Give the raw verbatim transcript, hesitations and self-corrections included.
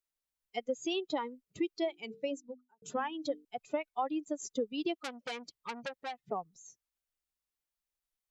At the same time, Twitter and Facebook are trying to attract audiences to video content on their platforms.